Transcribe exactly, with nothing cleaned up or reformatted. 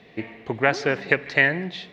progressive hip tinge,